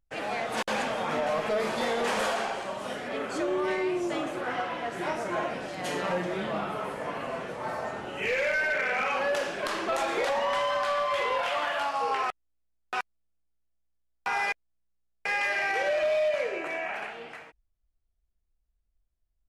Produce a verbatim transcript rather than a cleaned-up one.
Oh, thank you. Enjoy. Thanks for helping us. Yeah!